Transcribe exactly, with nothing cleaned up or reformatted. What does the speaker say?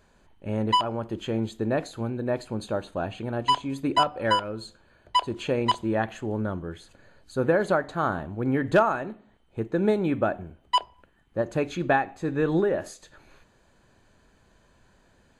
And if I want to change the next one, the next one starts flashing, and I just use the up arrows to change the actual numbers. So there's our time. When you're done, hit the menu button. That takes you back to the list.